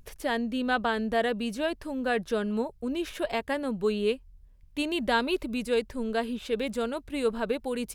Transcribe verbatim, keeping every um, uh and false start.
চান্দিমা বান্দারা বিজয়থুঙ্গার জন্ম ঊনিশশো একানব্বইয়ে, তিনি দামিথ বিজয়থুঙ্গা হিসেবে জনপ্রিয়ভাবে পরিচিত।